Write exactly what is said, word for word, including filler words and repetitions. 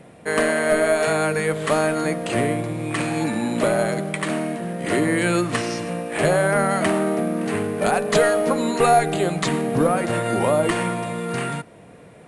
And he finally came back. His hair had turned from black into bright white.